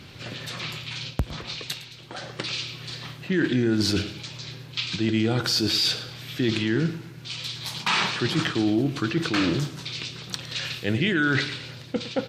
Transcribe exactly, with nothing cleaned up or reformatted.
Here is the Deoxys figure. Pretty cool, pretty cool. And here